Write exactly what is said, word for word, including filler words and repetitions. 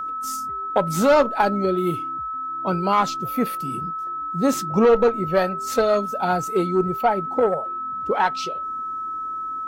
Observed annually on March the fifteenth, this global event serves as a unified call to action.